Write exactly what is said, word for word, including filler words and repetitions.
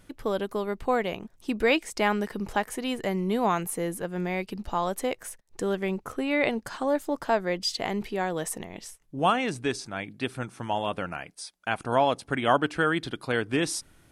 political reporting. He breaks down the complexities and nuances of American politics, delivering clear and colorful coverage to N P R listeners. Why is this night different from all other nights? After all, it's pretty arbitrary to declare this